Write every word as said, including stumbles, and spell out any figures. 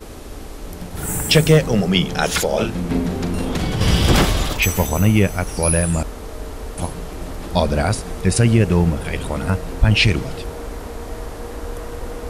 چک عمومی اطفال، شفاخانه اطفال م... آدرس لسه دوم خیرخانه پنشیروت.